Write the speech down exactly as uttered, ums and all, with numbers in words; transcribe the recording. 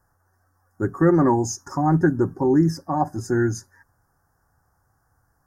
The criminals taunted the police officers